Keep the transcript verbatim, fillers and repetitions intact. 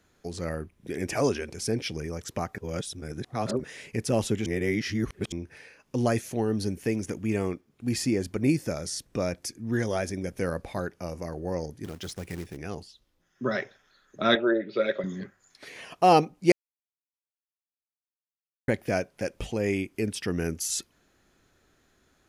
are intelligent, essentially, like Spock was. Oh. It's also just an age life forms and things that we don't we see as beneath us, but realizing that they're a part of our world, you know, just like anything else. Right. I agree exactly. Um, yeah. That that play instruments